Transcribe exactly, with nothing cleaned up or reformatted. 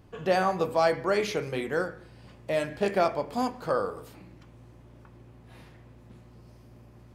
down the vibration meter and pick up a pump curve.